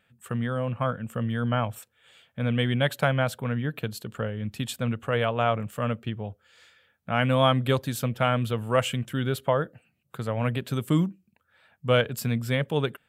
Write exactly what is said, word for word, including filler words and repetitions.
from your own heart and from your mouth. And then maybe next time ask one of your kids to pray and teach them to pray out loud in front of people. Now, I know I'm guilty sometimes of rushing through this part because I want to get to the food, but it's an example that